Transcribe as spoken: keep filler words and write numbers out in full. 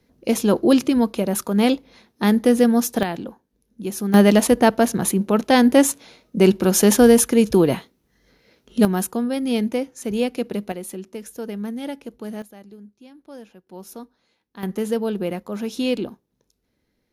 Es lo último que harás con él antes de mostrarlo, y es una de las etapas más importantes del proceso de escritura. Lo más conveniente sería que prepares el texto de manera que puedas darle un tiempo de reposo antes de volver a corregirlo.